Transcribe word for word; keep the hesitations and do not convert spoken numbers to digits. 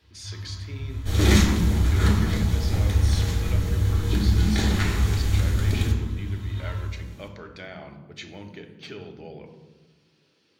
sixteen. This out, split up your purchases. This gyration will either be averaging up or down, but you won't get killed all at